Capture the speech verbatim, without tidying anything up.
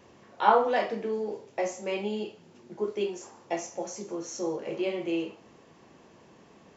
I would like to do as many good things as possible so at the end of the day